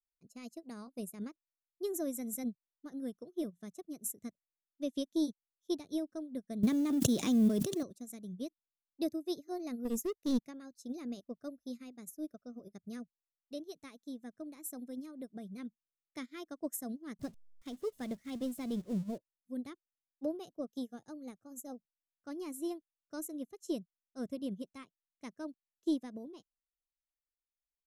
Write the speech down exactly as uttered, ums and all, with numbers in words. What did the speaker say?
trai trước đó về ra mắt. Nhưng rồi dần dần, mọi người cũng hiểu và chấp nhận sự thật. Về phía Kỳ, khi đã yêu Công được gần năm năm thì anh mới tiết lộ cho gia đình biết. Điều thú vị hơn là người giúp Kỳ come out chính là mẹ của Công khi hai bà xui có cơ hội gặp nhau. Đến hiện tại Kỳ và Công đã sống với nhau được bảy năm. Cả hai có cuộc sống hòa thuận, hạnh phúc và được hai bên gia đình ủng hộ, vun đắp. Bố mẹ của Kỳ gọi ông là con dâu, có nhà riêng, có sự nghiệp phát triển. Ở thời điểm hiện tại, cả Công, Kỳ và bố mẹ